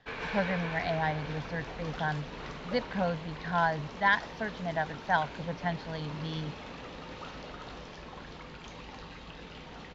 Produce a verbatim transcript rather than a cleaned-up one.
programming your A I to do a search based on zip code, because that search in and of itself could potentially be